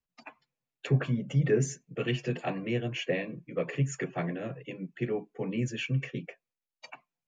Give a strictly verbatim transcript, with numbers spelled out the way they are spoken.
Thukydides berichtet an mehreren Stellen über Kriegsgefangene im Peloponnesischen Krieg.